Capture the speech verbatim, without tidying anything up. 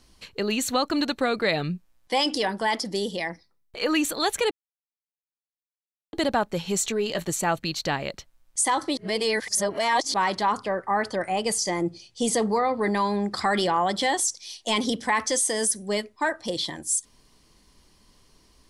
Elise, welcome to the program. Thank you. I'm glad to be here. Elise, let's get a bit about the history of the South Beach diet. South Beach was by Doctor Arthur Eggleston. He's a world-renowned cardiologist, and he practices with heart patients.